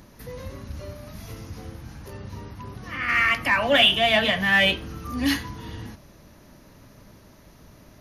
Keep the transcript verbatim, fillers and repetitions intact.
啊，狗嚟嘅，有人係。